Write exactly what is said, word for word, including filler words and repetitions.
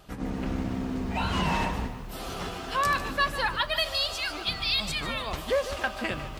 Kara, Professor, I'm gonna need you in the engine room! Yes, Captain!